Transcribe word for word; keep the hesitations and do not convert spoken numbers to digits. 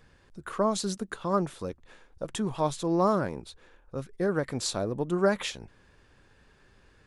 The cross is the conflict of two hostile lines of irreconcilable direction.